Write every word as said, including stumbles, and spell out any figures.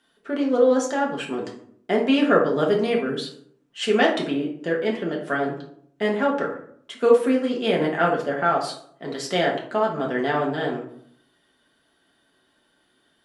pretty little establishment and be her beloved neighbors. She meant to be their intimate friend and helper, to go freely in and out of their house, and to stand godmother now and then.